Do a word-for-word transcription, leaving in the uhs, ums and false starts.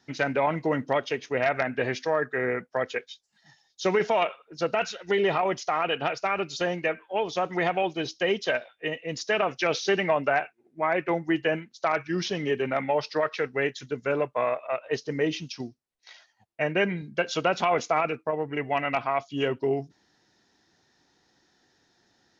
and the ongoing projects we have and the historic uh, projects. So we thought, so that's really how it started. I started saying that all of a sudden we have all this data. I, instead of just sitting on that, why don't we then start using it in a more structured way to develop a, a estimation tool? And then, that, so that's how it started probably one and a half year ago.